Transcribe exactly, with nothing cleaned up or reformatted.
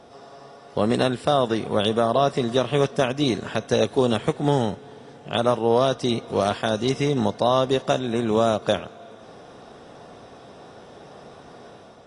ومن ألفاظ وعبارات الجرح والتعديل حتى يكون حكمه على الرواة وأحاديثهم مطابقا للواقع.